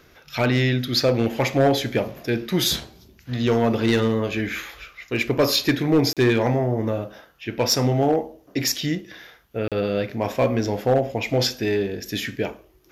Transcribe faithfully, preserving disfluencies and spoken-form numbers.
Khalil, tout ça, bon, franchement, super. Tous, Lilian, Adrien, j'ai, je, je peux pas citer tout le monde, c'était vraiment, on a, j'ai passé un moment exquis euh, avec ma femme, mes enfants, franchement, c'était, c'était super.